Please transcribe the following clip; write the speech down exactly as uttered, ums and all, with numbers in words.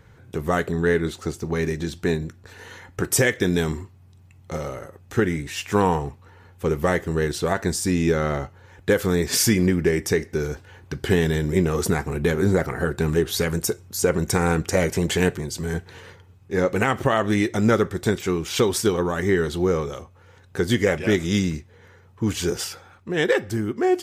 the Viking Raiders because the way they just been protecting them uh, pretty strong for the Viking Raiders. So I can see uh, definitely see New Day take the the pin, and you know it's not going to it's not going to hurt them. They're seven seven time tag team champions, man. Yep, and I'm probably another potential show stealer right here as well, though, because you got yeah. Big E, who's just man that dude, man.